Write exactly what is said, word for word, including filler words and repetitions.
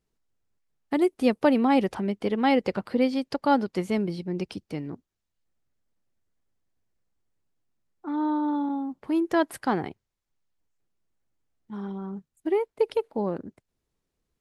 あれってやっぱりマイル貯めてる？マイルってかクレジットカードって全部自分で切ってんの？あー、ポイントはつかない。あー、それって結構